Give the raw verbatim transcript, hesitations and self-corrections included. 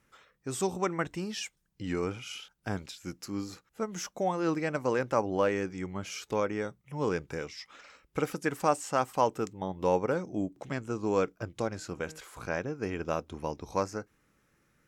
Eu sou o Ruben Martins e hoje, antes de tudo, vamos com a Liliana Valente à boleia de uma história no Alentejo. Para fazer face à falta de mão de obra, o comendador António Silvestre Ferreira, da herdade do Val do Rosa,